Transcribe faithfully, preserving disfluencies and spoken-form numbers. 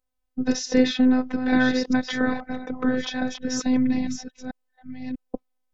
The station of the Paris Metro at the bridge has the same name as the